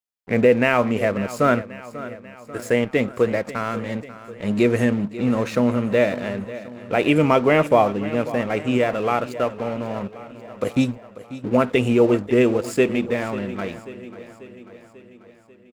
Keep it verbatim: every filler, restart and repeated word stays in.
And then now me having a son, the same thing, putting that time in and giving him, you know, showing him that. And like even my grandfather, you know what I'm saying? Like he had a lot of stuff going on, but he, one thing he always did was sit me down and like